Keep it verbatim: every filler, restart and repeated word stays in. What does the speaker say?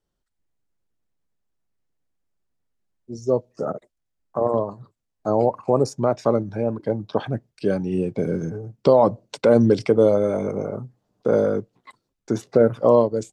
بالظبط. اه، هو هو انا سمعت فعلا ان هي مكان تروح هناك يعني ت- تقعد تتامل كده، ت- تسترخي اه بس.